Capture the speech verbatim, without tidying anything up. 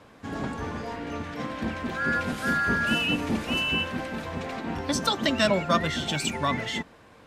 I still think that old rubbish is just rubbish.